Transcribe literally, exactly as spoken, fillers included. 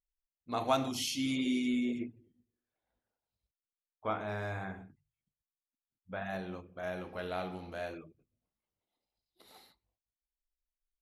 Ma quando uscì... qua- eh, bello, bello, quell'album bello.